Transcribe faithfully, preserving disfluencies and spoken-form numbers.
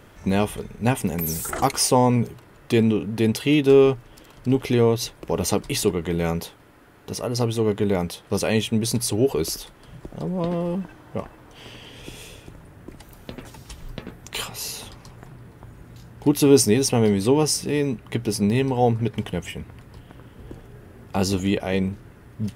Nerven, Nervenenden. Axon, den, Dendrite, Nucleus. Boah, das habe ich sogar gelernt. Das alles habe ich sogar gelernt. Was eigentlich ein bisschen zu hoch ist. Aber, ja. Krass. Gut zu wissen, jedes Mal, wenn wir sowas sehen, gibt es einen Nebenraum mit einem Knöpfchen. Also wie ein